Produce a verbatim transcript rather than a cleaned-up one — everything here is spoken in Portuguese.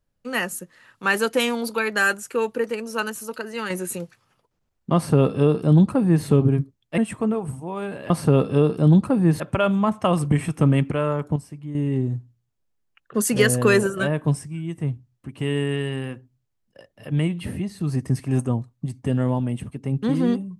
nessa. Mas eu tenho uns guardados que eu pretendo usar nessas ocasiões, assim. Nossa, eu, eu nunca vi sobre. É que quando eu vou. é- Nossa, eu, eu nunca vi. É pra matar os bichos também, pra conseguir. Conseguir as coisas, né? É, é, conseguir item. Porque é meio difícil os itens que eles dão de ter normalmente. Porque tem Uhum. que